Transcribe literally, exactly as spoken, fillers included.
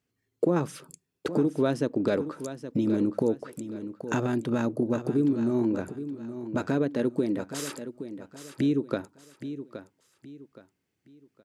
Kwafa tukurikubaasa kugaruka niimanuka okwe abantu baagubwa kubi munonga bakaba batarikwenda kufa biruka